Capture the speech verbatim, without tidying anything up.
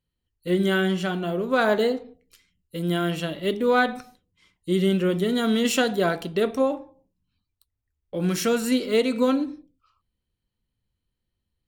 Enyanja na Rubare, enyanja Edward, eirindiro ry'enyamaishwa rya Kidepo, omushozi Elgon.